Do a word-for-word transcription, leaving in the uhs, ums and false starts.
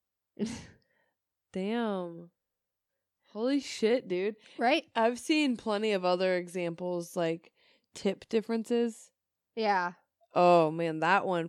Damn. Holy shit, dude. Right? I've seen plenty of other examples, like tip differences. Yeah. Oh, man, that one